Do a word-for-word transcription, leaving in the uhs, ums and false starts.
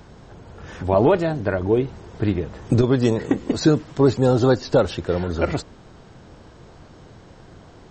Володя, дорогой, привет. Добрый день. Сын просит меня называть старший Карамурза.